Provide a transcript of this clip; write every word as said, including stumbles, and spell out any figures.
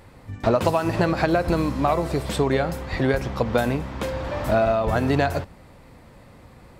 هلا طبعا نحن محلاتنا معروفه في سوريا، حلويات القباني، آه وعندنا